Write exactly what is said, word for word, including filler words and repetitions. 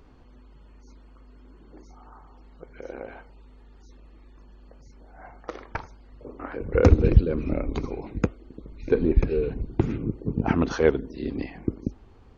لما التأليف أحمد خير الديني.